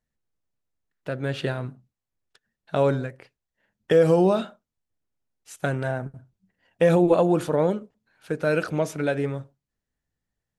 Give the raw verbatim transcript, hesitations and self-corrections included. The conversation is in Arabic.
طب ماشي يا عم، هقول لك. ايه هو استنى يا عم. ايه هو اول فرعون في تاريخ مصر القديمة؟